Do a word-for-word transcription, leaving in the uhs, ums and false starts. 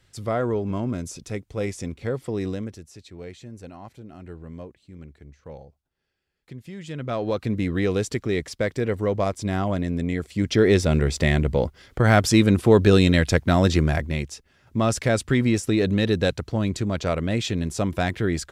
Viral moments take place in carefully limited situations and often under remote human control. Confusion about what can be realistically expected of robots now and in the near future is understandable, perhaps even for billionaire technology magnates. Musk has previously admitted that deploying too much automation in some factories